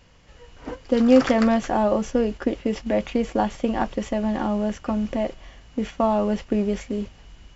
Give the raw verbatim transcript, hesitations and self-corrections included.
the new cameras are also equipped with batteries lasting up to Seven hours compared with four hours previously